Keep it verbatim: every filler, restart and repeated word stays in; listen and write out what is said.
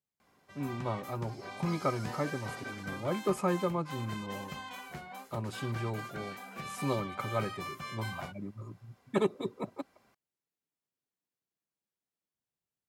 うん、まあ、あの、コミカルに書いてますけれども、割と埼玉人の、あの、心情をこう、素直に書かれてるのがあります。